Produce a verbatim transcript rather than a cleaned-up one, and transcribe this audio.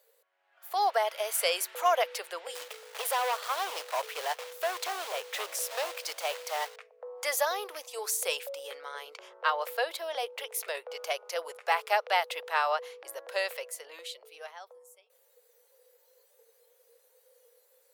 Forbad S A's product of the week is our highly popular photoelectric smoke detector. Designed with your safety in mind, our photoelectric smoke detector with backup battery power is the perfect solution for your health and safety.